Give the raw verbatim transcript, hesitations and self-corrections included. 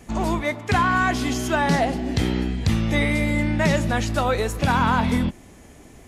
Uvijek tražiš sve, ti ne znaš što je strah.